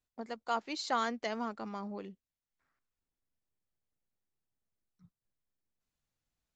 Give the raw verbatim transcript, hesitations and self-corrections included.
मतलब काफी शांत है वहां का माहौल।